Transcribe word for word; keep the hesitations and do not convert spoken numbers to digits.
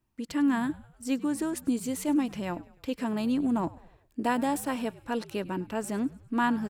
बिथाङा जिगुजौ स्निजिसे मायथाइयाव थैखांनायनि उनाव दादा साहेब फाल्के बान्थाजों मान होजादोंमोन।